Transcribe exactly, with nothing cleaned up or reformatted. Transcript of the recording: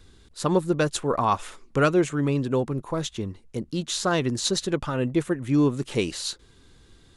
Some of the bets were off, but others remained an open question, and each side insisted upon a different view of the case.